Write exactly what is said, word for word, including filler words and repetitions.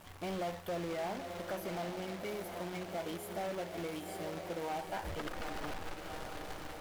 En la actualidad, ocasionalmente es comentarista de la televisión croata El Canal.